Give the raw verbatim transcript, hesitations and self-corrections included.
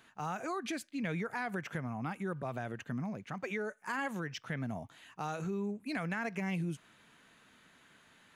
uh, or just, you know, your average criminal, not your above average criminal like Trump, but your average criminal uh, who, you know, not a guy who's